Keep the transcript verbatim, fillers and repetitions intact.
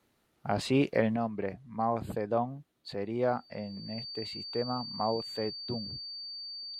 Así, el nombre Mao Zedong sería en este sistema Mao Tse Tung.